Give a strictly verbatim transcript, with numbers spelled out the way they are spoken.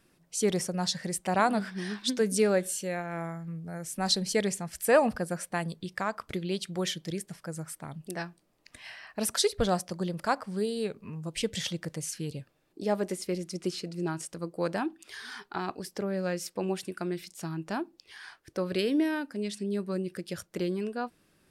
сервиса в наших ресторанах, mm-hmm. что делать э, с нашим сервисом в целом в Казахстане и как привлечь больше туристов в Казахстан. Да. Расскажите, пожалуйста, Гулим, как вы вообще пришли к этой сфере? Я в этой сфере с две тысячи двенадцатого года а, устроилась помощником официанта. В то время, конечно, не было никаких тренингов.